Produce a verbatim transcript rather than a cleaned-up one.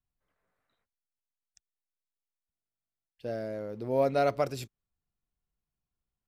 Cioè, dovevo andare a partecipare.